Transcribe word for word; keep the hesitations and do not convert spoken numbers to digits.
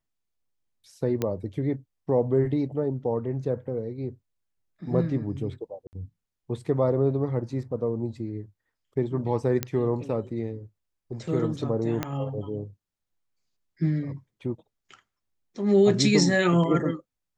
सही बात है, क्योंकि प्रोबेबिलिटी इतना इम्पोर्टेंट चैप्टर है कि मत ही पूछो हम्म। उसके बारे में। उसके बारे में तो तुम्हें हर चीज़ पता होनी चाहिए। फिर इसमें बहुत सारी थ्योरम्स बिल्कुल आती हैं, उन थ्योरम्स थ्योरम्स के बारे आते में हैं, भी हाँ। पता होना चाहिए। हम्म। अब क्यों, तो वो अभी तो चीज है। और